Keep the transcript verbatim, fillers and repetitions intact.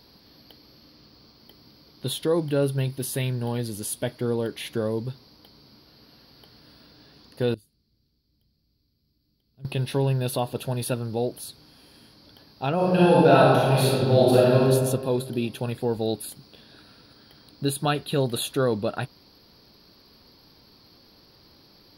The strobe does make the same noise as a Spectre Alert strobe, because I'm controlling this off of twenty-seven volts. I don't know about twenty-seven volts, I know this is supposed to be twenty-four volts. This might kill the strobe, but I